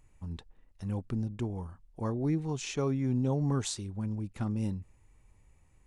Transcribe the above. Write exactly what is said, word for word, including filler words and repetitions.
and open the door, or we will show you no mercy when we come in."